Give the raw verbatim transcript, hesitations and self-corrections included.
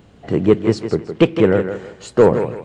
to get this particular story.